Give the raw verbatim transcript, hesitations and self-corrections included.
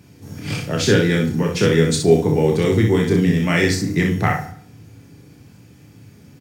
uh, Shelley, what Shelley spoke about, or if we're going to minimize the impact